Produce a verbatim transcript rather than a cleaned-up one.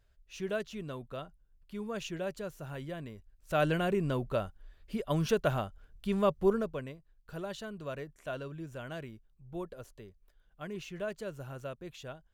शिडाची नौका किंवा शिडाच्या सहाय्याने चालणारी नौका ही अंशतः किंवा पूर्णपणे खलाशांद्वारे चालवली जाणारी बोट असते आणि शिडाच्या जहाजापेक्षा